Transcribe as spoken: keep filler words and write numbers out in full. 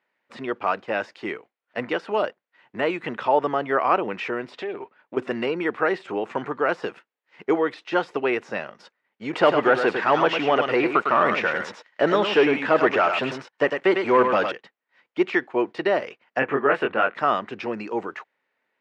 in your podcast queue. And guess what? Now you can call them on your auto insurance too, with the Name Your Price tool from Progressive. It works just the way it sounds. You tell, tell Progressive, Progressive how, how much you want to pay, pay for car insurance, insurance and they'll, they'll show you coverage options that fit, fit your budget. budget. Get your quote today at Progressive dot com to join the over